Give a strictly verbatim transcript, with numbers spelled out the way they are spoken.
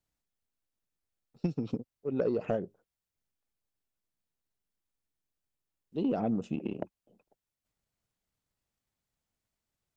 قول لي اي حاجه. ليه يا عم، في ايه؟